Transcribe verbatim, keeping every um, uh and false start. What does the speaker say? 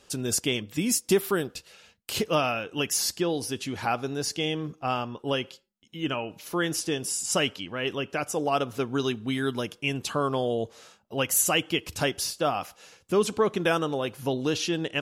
in this game. These different uh, like skills that you have in this game, um, like, you know, for instance, Psyche, right? Like that's a lot of the really weird, like internal, like psychic type stuff. Those are broken down into like volition and